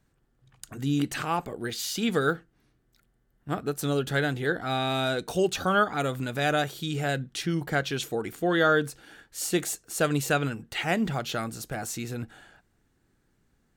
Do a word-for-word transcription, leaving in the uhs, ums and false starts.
The top receiver, oh, that's another tight end here. Uh, Cole Turner out of Nevada. He had two catches, forty-four yards, six seventy-seven, and ten touchdowns this past season.